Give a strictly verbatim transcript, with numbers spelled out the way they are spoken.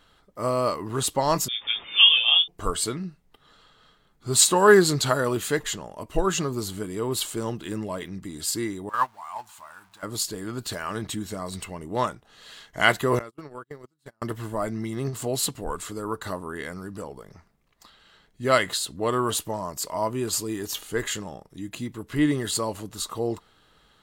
uh, response person. The story is entirely fictional. A portion of this video was filmed in Lytton, B C, where a wildfire devastated the town in two thousand twenty-one. ATCO has been working with the town to provide meaningful support for their recovery and rebuilding. Yikes, what a response. Obviously, it's fictional. You keep repeating yourself with this cold...